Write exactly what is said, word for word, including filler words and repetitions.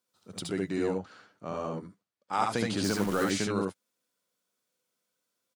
That's a big deal. Um, I think his immigration